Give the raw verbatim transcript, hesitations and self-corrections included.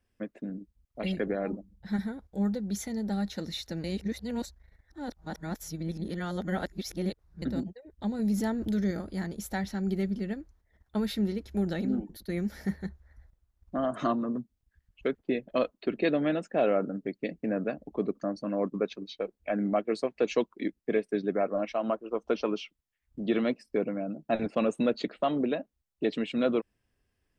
Metin E, başka bir o, yerde. hı hı, orada bir sene daha çalıştım. E, Lüsneros, rahat sivil Hı hı. döndüm. Ama vizem duruyor. Yani istersem gidebilirim. Ama şimdilik buradayım, Hı. mutluyum. Ha, anladım. Çok iyi. A, Türkiye'de olmaya nasıl karar verdin peki? Yine de okuduktan sonra orada da çalışıyor. Yani Microsoft da çok prestijli bir yer. Ben şu an Microsoft'ta çalış girmek istiyorum yani. Hani sonrasında çıksam bile geçmişimde